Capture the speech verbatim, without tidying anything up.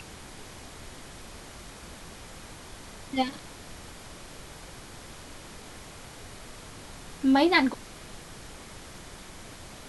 Dạ. Mấy dàn